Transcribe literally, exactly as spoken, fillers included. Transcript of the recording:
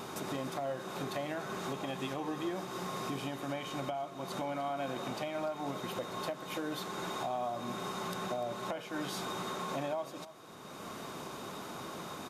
at the entire container, looking at the overview. Gives you information about what's going on at a container level with respect to temperatures, um, uh, pressures, and it also